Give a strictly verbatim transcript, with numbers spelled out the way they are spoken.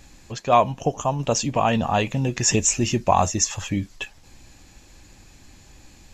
Ausgabenprogramm, das über eine eigene gesetzliche Basis verfügt.